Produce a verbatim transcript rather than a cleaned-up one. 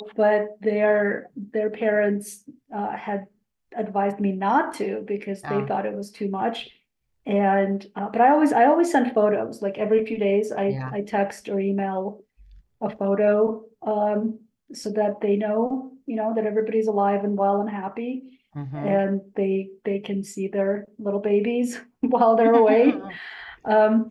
but their their parents uh, had advised me not to because they oh. thought it was too much. And uh, but I always I always send photos. Like every few days, I yeah. I text or email a photo um, so that they know, you know, that everybody's alive and well and happy, mm-hmm. and they they can see their little babies while they're away. um,